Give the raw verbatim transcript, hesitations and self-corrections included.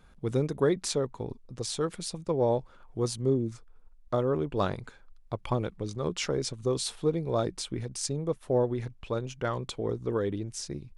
Within the great circle, the surface of the wall was smooth, utterly blank. Upon it was no trace of those flitting lights we had seen before we had plunged down toward the radiant sea.